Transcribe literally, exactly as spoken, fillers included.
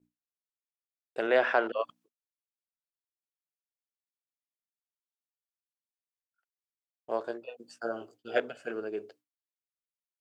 كان ليها حل آه. هو كان جامد الصراحة، كنت باحب الفيلم ده جدًا.